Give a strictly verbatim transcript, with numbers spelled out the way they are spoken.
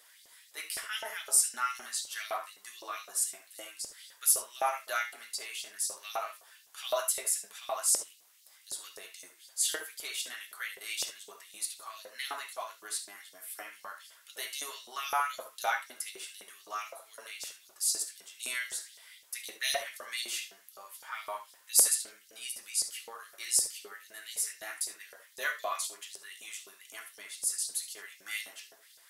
They kind of have a synonymous job. They do a lot of the same things, but it's a lot of documentation. It's a lot of politics and policy is what they do. Certification and accreditation is what they used to call it. Now they call it risk management framework, but they do a lot of documentation. They do a lot of coordination with the system engineers to get that information of how the system needs to be secured or is secured, and then they send that to their, their boss, which is the, usually the information system security manager.